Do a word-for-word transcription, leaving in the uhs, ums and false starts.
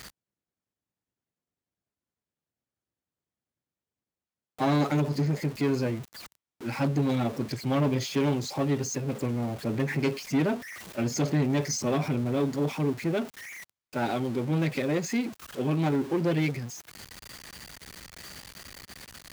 اه انا كنت فاكر كده زي، لحد ما كنت في مرة بشتري أنا وأصحابي، بس إحنا كنا طالبين حاجات كتيرة. الستاف اللي هناك الصراحة لما لقوا الجو حر وكده، فقاموا جابوا لنا كراسي قبل ما الأوردر يجهز.